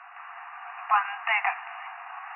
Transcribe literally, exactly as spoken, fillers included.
Пантера.